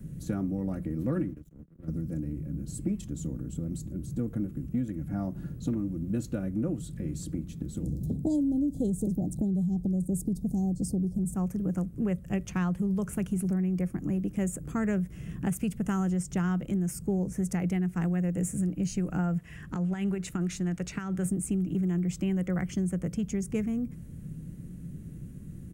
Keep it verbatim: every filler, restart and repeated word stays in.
sound more like a learning disorder rather than a, a speech disorder. So I'm, I'm still kind of confusing of how someone would misdiagnose a speech disorder. Well, in many cases, what's going to happen is the speech pathologist will be consulted with a, with a child who looks like he's learning differently, because part of a speech pathologist's job in the schools is to identify whether this is an issue of a language function, that the child doesn't seem to even understand the directions that the teacher is giving.